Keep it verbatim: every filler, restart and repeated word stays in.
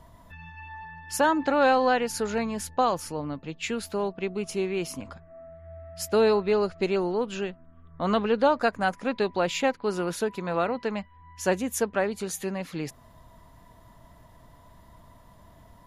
Сам Трой Алларис уже не спал, словно предчувствовал прибытие Вестника. Стоя у белых перил лоджии, он наблюдал, как на открытую площадку за высокими воротами садится правительственный флис.